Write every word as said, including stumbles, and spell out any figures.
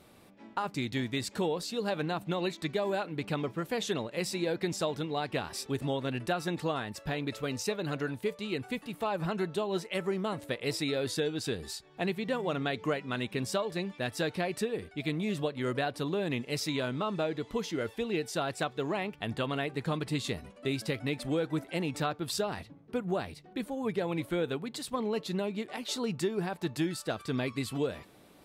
After you do this course, you'll have enough knowledge to go out and become a professional S E O consultant like us, with more than a dozen clients paying between seven hundred fifty dollars and five thousand five hundred dollars every month for S E O services. And if you don't want to make great money consulting, that's okay too. You can use what you're about to learn in S E O Mumbo to push your affiliate sites up the rank and dominate the competition. These techniques work with any type of site. But wait, before we go any further, we just want to let you know you actually do have to do stuff to make this work.